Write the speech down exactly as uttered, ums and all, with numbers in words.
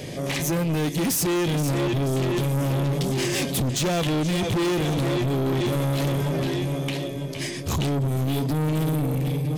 زندگی سیر نبودم، تو جوانی پیر نبودم. خوب میدونم